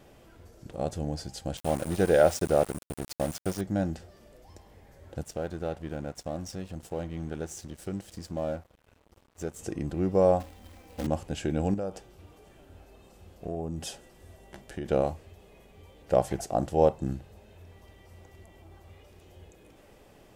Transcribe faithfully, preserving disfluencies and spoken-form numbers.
Und Arthur muss jetzt mal schauen. Wieder der erste Dart im zwanziger Segment. Der zweite Dart wieder in der zwanzig und vorhin ging der letzte in die fünf. Diesmal setzt er ihn drüber und macht eine schöne hundert. Und Peter darf jetzt antworten.